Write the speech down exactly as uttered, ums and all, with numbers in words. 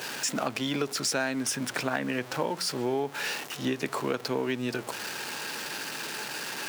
ein bisschen agiler zu sein. Es sind kleinere Talks, wo jede Kuratorin, jeder